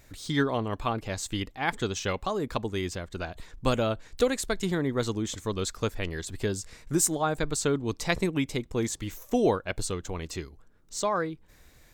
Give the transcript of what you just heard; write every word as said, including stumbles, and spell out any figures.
here on our podcast feed after the show, probably a couple days after that. But uh, don't expect to hear any resolution for those cliffhangers, because this live episode will technically take place before episode twenty-two. Sorry.